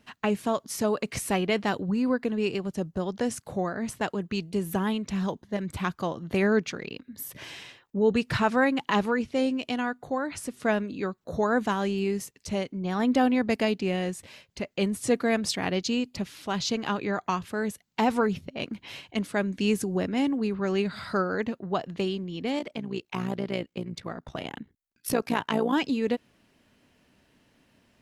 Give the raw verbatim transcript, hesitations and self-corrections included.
I felt so excited that we were going to be able to build this course that would be designed to help them tackle their dreams. We'll be covering everything in our course, from your core values to nailing down your big ideas to Instagram strategy to fleshing out your offers, everything. And from these women, we really heard what they needed and we added it into our plan. So Kat, I want you to